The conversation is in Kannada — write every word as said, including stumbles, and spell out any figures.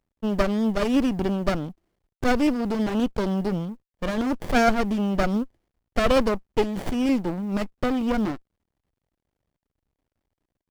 ಬೃಂದಂ ವೈರಿ ಬೃಂದಂ ಕವಿವುದು ಮಣಿ ತೊಂದುಂ ರಣೋತ್ಸಾಹದಿಂದಂ ತಡೆದೊಟ್ಟಿಲ್ ಸೀಳ್ದು ಮೆಟ್ಟಲ್ ಯಮ.